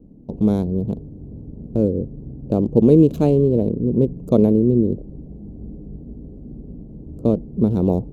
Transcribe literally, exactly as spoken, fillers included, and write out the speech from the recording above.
ออกมาอย่างเงี้ยครับเออแต่ผมไม่มีไข้ไม่มีอะไรไม่ก่อนหน้านี้ไม่มีก็มาหาหมอ